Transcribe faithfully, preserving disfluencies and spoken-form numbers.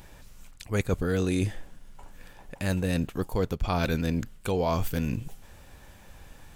wake up early and then record the pod and then go off and